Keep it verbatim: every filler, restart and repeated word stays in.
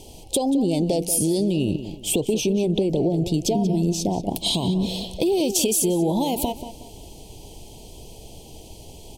中年的子女所必须面对的问题，教我们一下吧。好，因为其实我后来发